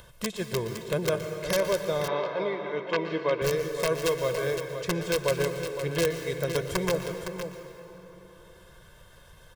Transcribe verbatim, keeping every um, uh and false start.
Digital, Tanda, Kavata, any Tomji Bade, Sargo Bade, Chimse Bade, Pinde, Tanda Tumor.